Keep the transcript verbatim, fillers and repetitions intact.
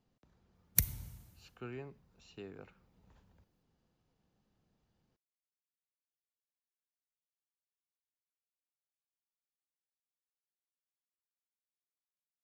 скрин север.